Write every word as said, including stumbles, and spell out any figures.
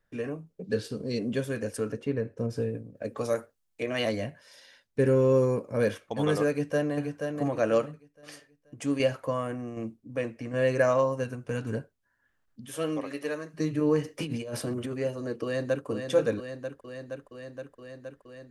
chileno, del sur- eh, yo soy del sur de Chile, entonces hay cosas que no hay allá. Pero, a ver, es Como una ciudad calor. que está en, que está en como calor, lluvias con veintinueve grados de temperatura. Son Correcto. literalmente lluvias tibias, son lluvias donde tú debes andar con shorts.